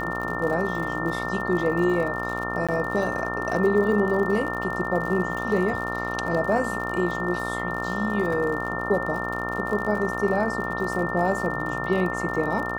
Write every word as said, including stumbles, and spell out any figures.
voilà, je, je me suis dit que j'allais euh, faire, améliorer mon anglais, qui n'était pas bon du tout d'ailleurs, à la base, et je me suis dit, euh, pourquoi pas, pourquoi pas rester là, c'est plutôt sympa, ça bouge bien, et cetera.